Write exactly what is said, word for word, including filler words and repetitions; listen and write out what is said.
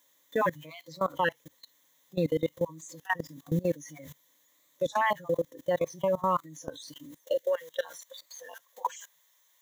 Georgie does not like it, neither did poor Mister Fenton on Neil's here, but I hold that there is no harm in such things if one does but observe caution.